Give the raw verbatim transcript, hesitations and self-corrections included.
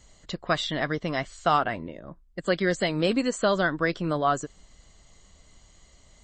to question everything I thought I knew. It's like you were saying, maybe the cells aren't breaking the laws of